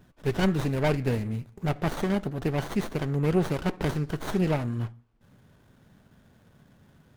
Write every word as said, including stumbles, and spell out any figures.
recandosi nei vari demi, un appassionato poteva assistere a numerose rappresentazioni l'anno.